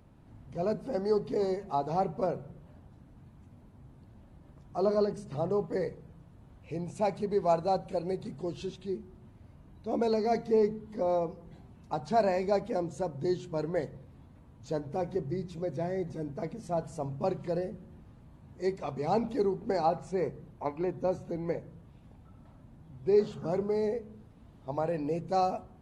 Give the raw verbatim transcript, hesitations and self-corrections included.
गलतफहमियों के आधार पर अलग अलग स्थानों पे हिंसा की भी वारदात करने की कोशिश की, तो हमें लगा कि एक अच्छा रहेगा कि हम सब देश भर में जनता के बीच में जाएं, जनता के साथ संपर्क करें। एक अभियान के रूप में आज से अगले दस दिन में देश भर में हमारे नेता